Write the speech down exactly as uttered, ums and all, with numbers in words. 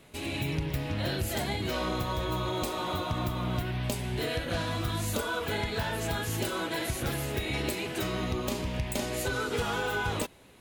El Señor derrama sobre las naciones su espíritu, su gloria.